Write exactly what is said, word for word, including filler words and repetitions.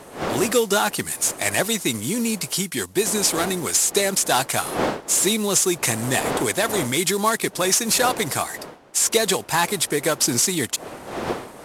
legal documents, and everything you need to keep your business running with Stamps dot com. Seamlessly connect with every major marketplace and shopping cart. Schedule package pickups and see your...